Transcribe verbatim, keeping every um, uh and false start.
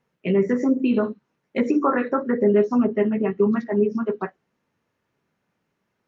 En ese sentido, es incorrecto pretender someter mediante un mecanismo de participación